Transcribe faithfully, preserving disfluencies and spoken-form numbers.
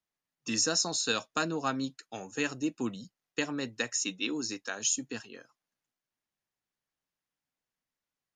Des ascenseurs panoramiques en verre dépoli permettent d'accéder aux étages supérieurs.